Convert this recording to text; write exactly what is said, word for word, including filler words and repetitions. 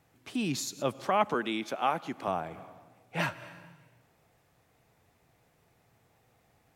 piece of property to occupy. Yeah.